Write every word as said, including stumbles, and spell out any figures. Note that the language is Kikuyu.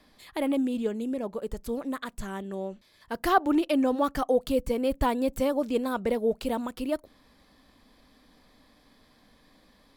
arĩa nĩ mirioni mĩrongo ĩtatũ na atano. Kambuni ĩno mwaka ũkĩte nĩ ĩtanyĩte gũthiĩ na mbere gũkĩra makĩria